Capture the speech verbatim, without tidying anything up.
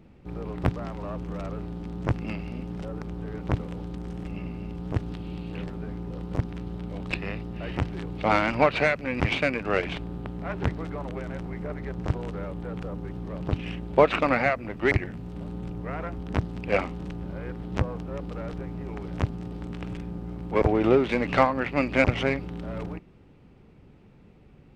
Little spinal arthritis. Mm-hmm. Nothing serious at all. Mm-hmm. Everything's okay. Okay. How you feel? Fine. What's happening in your Senate race? I think we're going to win it. We got to get the vote out. That's our big problem. What's going to happen to Greeter? Greeter? Yeah. Uh, it's tossed up, but I think he'll win. Will we lose any congressmen in Tennessee?